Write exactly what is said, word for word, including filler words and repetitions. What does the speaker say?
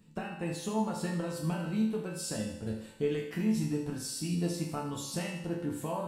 Tanta insomma sembra smarrito per sempre e le crisi depressive si fanno sempre più forti